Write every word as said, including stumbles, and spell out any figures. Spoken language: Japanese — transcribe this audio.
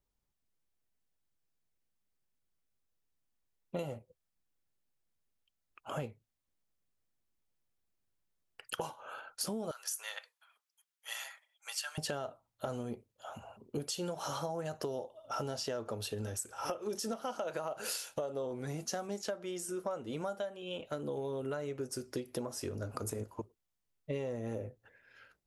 ええ、はい。あ、そうなんですね。ええ、めちゃめちゃ、あの、いあの、うちの母親と話し合うかもしれないです。はうちの母が、あの、めちゃめちゃビーズファンで、未だに、あの、ライブずっと行ってますよ、なんか全国。ええええ。